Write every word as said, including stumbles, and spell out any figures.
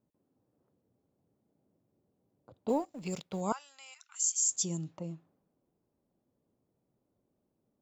кто виртуальные ассистенты